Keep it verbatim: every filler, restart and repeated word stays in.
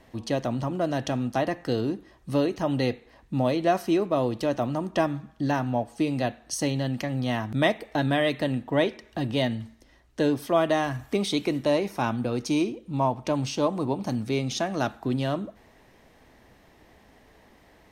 cho Tổng thống Donald Trump tái đắc cử với thông điệp mỗi lá phiếu bầu cho Tổng thống Trump là một viên gạch xây nên căn nhà Make America Great Again. Từ Florida, tiến sĩ kinh tế Phạm Đỗ Chí, một trong số mười bốn thành viên sáng lập của nhóm